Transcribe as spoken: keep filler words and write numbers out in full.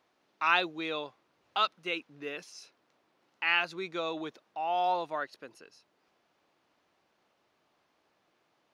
I will update this as we go with all of our expenses.